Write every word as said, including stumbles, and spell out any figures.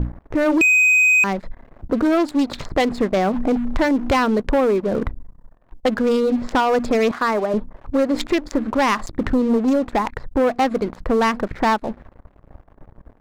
For a week drive, the girls reached Spencervale and turned down the Torrey Road, a green, solitary highway where the strips of grass between the wheel tracks bore evidence to lack of travel.